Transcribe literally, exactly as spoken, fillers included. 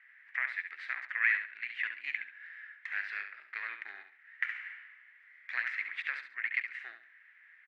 impressive, but South Korean Lee Hyun-il has a, a global placing which doesn't really give the full